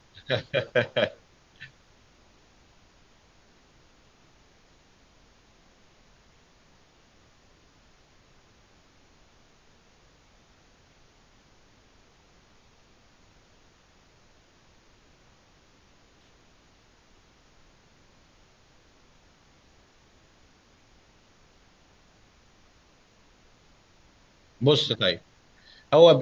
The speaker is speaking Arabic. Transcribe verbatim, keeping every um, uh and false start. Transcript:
بص طيب، هو